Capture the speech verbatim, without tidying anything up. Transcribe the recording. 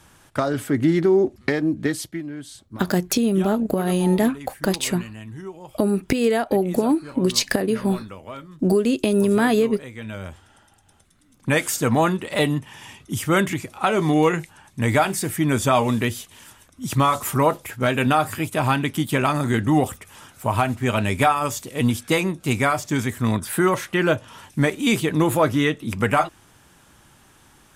akatimba gwayenda ku kacyo omupiira ogwo gukikaliho guli enyuma yebi nächste Mond en ich wünsche euch allemal eine ganze fine Saundig. Ich mag flott, weil der Nachrichtenhandel geht ja lange gedurcht. Vorhand wie eine Gast. Und ich denke, die Gast, die sich nun uns vorstellen, mir ich nur vergeht, ich bedanke